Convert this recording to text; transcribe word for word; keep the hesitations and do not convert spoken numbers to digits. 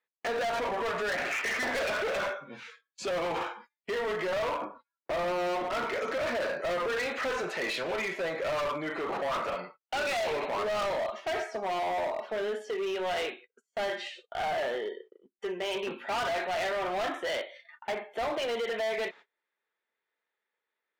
And that's what we're going to drink. So, here we go. Um, go, go ahead. Uh, Brittany, presentation. What do you think of Nuka Quantum? Okay, Quantum? Well, first of all, for this to be, like, such a demanding product, like, everyone wants it, I don't think they did a very good